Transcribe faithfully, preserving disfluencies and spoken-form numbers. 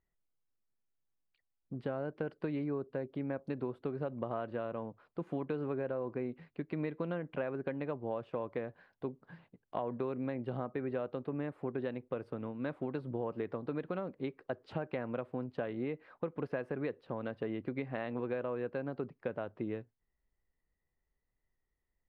ज़्यादातर तो यही होता है कि मैं अपने दोस्तों के साथ बाहर जा रहा हूँ तो फोटोज़ वगैरह हो गई, क्योंकि मेरे को ना ट्रैवल करने का बहुत शौक है। तो आउटडोर में जहाँ पे भी जाता हूँ तो मैं फोटोजेनिक पर्सन हूँ, मैं फोटोज़ बहुत लेता हूँ। तो मेरे को ना एक अच्छा कैमरा फ़ोन चाहिए और प्रोसेसर भी अच्छा होना चाहिए, क्योंकि हैंग वगैरह हो जाता है ना तो दिक्कत आती है।